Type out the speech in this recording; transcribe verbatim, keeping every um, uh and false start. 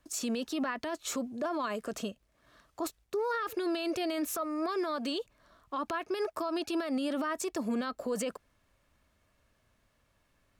छिमेकीबाट क्षुब्ध भएको थिएँ। कस्तो आफ्नो मेन्टेनेन्ससम्म नदिई अपार्टमेन्ट कमिटीमा निर्वाचित हुन खोजेको।